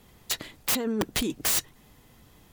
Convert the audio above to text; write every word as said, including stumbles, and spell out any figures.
Tim Peaks.